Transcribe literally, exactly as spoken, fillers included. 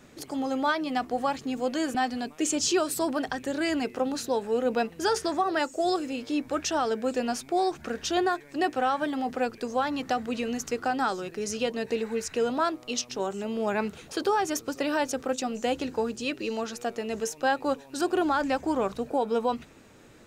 В Курському лимані на поверхні води знайдено тисячі особин атерини, промислової риби. За словами екологів, які почали бити на сполох, причина в неправильному проєктуванні та будівництві каналу, який з'єднує Телігульський лиман із Чорним морем. Ситуація спостерігається протягом декількох діб і може стати небезпекою, зокрема для курорту Коблево.